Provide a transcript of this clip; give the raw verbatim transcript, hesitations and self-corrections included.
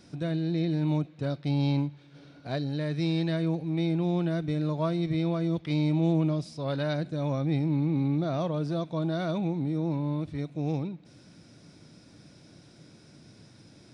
هدى للمتقين الذين يؤمنون بالغيب ويقيمون الصلاة ومما رزقناهم ينفقون